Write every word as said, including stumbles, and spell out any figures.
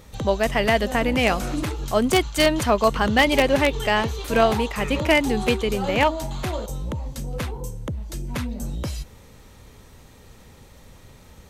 뭐가 달라도 다르네요. 언제쯤 저거 반반이라도 할까 부러움이 가득한 눈빛들인데요.